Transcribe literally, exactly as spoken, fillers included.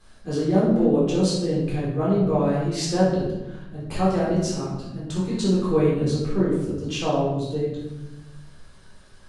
As a young boar just then came running by, he stabbed it and cut out its heart and took it to the queen as a proof that the child was dead.